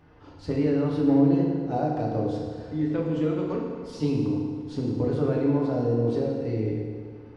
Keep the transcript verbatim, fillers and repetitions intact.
Sería de doce móviles a catorce. ¿Y están funcionando con? cinco. cinco. Por eso venimos a denunciar eh,